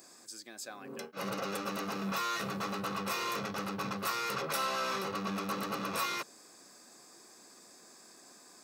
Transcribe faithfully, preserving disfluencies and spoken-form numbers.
This is going to sound like that.